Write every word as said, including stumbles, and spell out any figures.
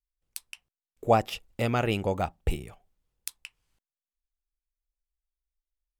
Kwach ema ringo ga piyo.